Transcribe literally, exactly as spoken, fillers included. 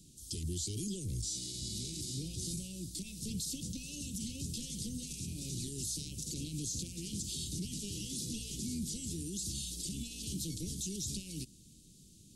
Tabor City, Lawrence. Welcome all conference football of the OK Corral. Your South Columbus Stallions meet the East Loudoun Cougars. Come out and support your Stallions.